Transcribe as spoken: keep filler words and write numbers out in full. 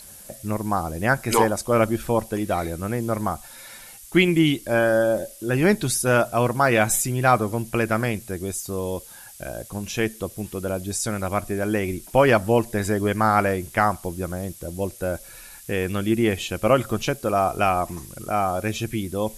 è normale, neanche no. se è la squadra più forte d'Italia, non è normale. Quindi eh, la Juventus ha ormai assimilato completamente questo eh, concetto appunto della gestione da parte di Allegri. Poi a volte esegue male in campo, ovviamente, a volte eh, non gli riesce, però il concetto l'ha, l'ha, l'ha recepito